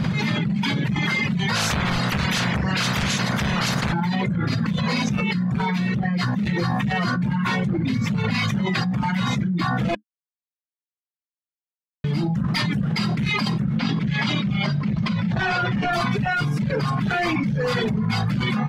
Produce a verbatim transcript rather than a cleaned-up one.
Crazy.